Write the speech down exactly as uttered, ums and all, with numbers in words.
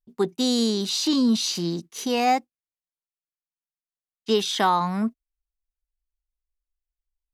不地信息揭日常